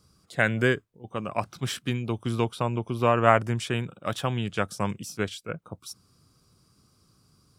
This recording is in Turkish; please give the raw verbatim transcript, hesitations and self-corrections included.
kendi o kadar altmış bin dokuz yüz doksan dokuz dolar verdiğim şeyin açamayacaksam İsveç'te kapısını